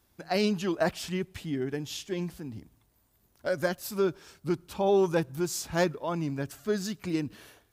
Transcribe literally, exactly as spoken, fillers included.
An angel actually appeared and strengthened him. Uh, that's the, the toll that this had on him, that physically and